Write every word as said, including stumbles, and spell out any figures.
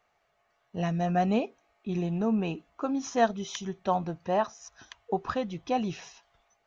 La même année, il est nommé commissaire du sultan de Perse auprès du calife.